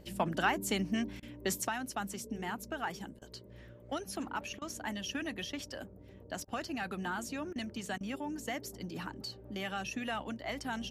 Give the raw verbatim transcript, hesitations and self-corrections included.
vom dreizehnten bis zweiundzwanzigsten März bereichern wird. Und zum Abschluss eine schöne Geschichte. Das Peutinger Gymnasium nimmt die Sanierung selbst in die Hand. Lehrer, Schüler und Eltern